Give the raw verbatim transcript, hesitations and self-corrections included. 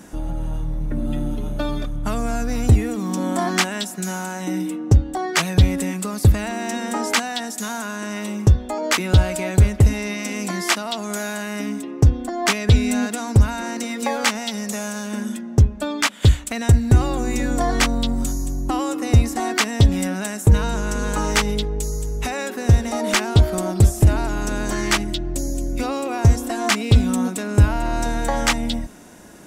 Oh, having you on last night. Everything goes fast last night. Feel like everything is alright. Baby, I don't mind if you and I. And I know you. All things happened here last night. Heaven and hell from the side. Your eyes tell me on the line.